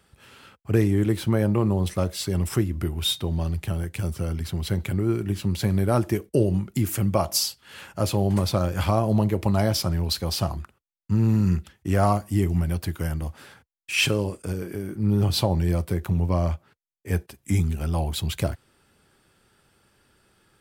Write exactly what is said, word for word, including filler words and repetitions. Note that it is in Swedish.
Och det är ju liksom ändå någon slags energiboost om man kan, kan säga liksom, sen kan du liksom, sen är det alltid om if and buts. Alltså om man säger, jaha, om man går på näsan i Oskarshamn. Mm, ja, jo, men jag tycker ändå kör, eh, nu sa ni att det kommer vara ett yngre lag som ska.